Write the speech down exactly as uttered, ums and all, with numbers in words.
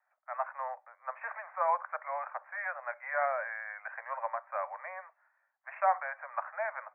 אנחנו נמשיך לנסוע עוד קצת לאורך הציר, נגיע אה, לחניון רמת סהרונים, ושם בעצם נחנה ונ...